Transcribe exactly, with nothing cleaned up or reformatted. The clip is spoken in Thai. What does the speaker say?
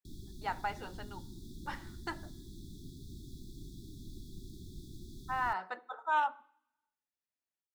อยากไปสวนสนุก ค่ะ เป็นคนชอบ